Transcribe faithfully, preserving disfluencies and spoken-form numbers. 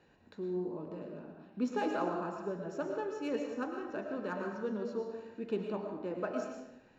to all that lah. Besides our husband lah, sometimes yes, sometimes I feel that husband also we can talk to them, but it's